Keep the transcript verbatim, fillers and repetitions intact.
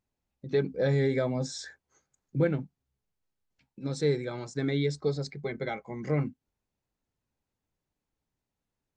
Y te- eh, digamos, bueno, no sé, digamos, deme diez cosas que pueden pegar con ron.